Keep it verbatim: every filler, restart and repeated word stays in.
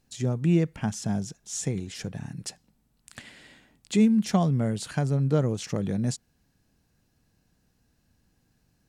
ارزیابی پس از سیل شدند. جیم چالمرز، خزاندار استرالیا،